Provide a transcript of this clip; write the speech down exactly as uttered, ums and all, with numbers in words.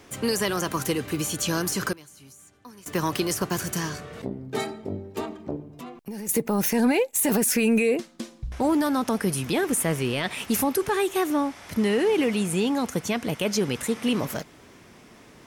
Nous allons apporter le Plubiscitium sur Commercius, en espérant qu'il ne soit pas trop tard. Ne restez pas enfermés, ça va swinguer. On n'en entend que du bien, vous savez, hein. Ils font tout pareil qu'avant. Pneus et le leasing, entretien, plaquettes, géométrie, clim, enfin.